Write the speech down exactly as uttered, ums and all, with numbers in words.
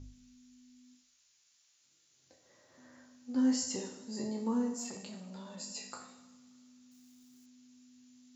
настя занимается гимнастикой